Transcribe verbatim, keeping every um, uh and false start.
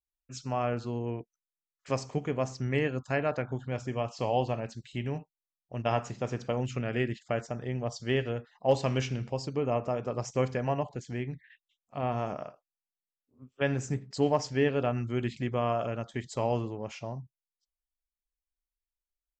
jetzt mal so was gucke, was mehrere Teile hat, dann gucke ich mir das lieber zu Hause an als im Kino. Und da hat sich das jetzt bei uns schon erledigt, falls dann irgendwas wäre, außer Mission Impossible, da, da, da- das läuft ja immer noch, deswegen. Äh, Wenn es nicht sowas wäre, dann würde ich lieber äh, natürlich zu Hause sowas schauen.